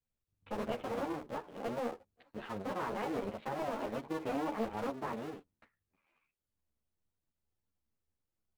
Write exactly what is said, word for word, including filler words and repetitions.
فده كمان لا يقول له نحضره على العلم، انت فعلا لو قابلتني تاني انا هرد عليك.